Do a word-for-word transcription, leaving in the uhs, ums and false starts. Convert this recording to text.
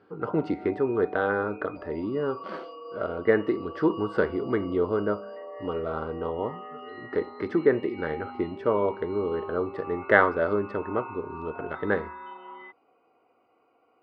Nó không chỉ khiến cho người ta cảm thấy uh, ghen tị một chút, muốn sở hữu mình nhiều hơn đâu, mà là nó cái cái chút ghen tị này nó khiến cho cái người đàn ông trở nên cao giá hơn trong cái mắt của người bạn gái này.